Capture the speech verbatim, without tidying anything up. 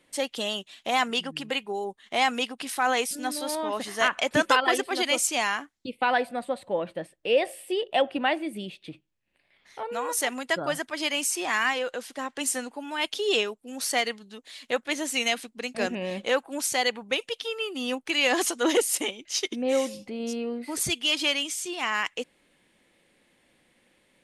sei quem, é amigo que Uhum. brigou, é amigo que fala isso nas suas Nossa, costas. É, ah, é que tanta fala coisa isso pra na sua, gerenciar. que fala isso nas suas costas. Esse é o que mais existe. Oh, Nossa, é muita nossa. coisa pra gerenciar. Eu, eu ficava pensando como é que eu, com o cérebro do. Eu penso assim, né? Eu fico brincando. Uhum. Eu com um cérebro bem pequenininho, criança, adolescente, Meu Deus. conseguia gerenciar